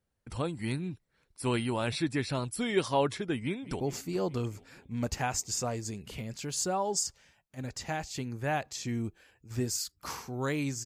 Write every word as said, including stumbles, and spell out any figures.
团云，做一碗世界上最好吃的云朵。Field of metastasizing cancer cells and attaching that to this crazy